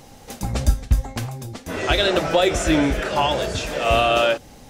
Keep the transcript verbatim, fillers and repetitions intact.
I got into bikes in college. Uh,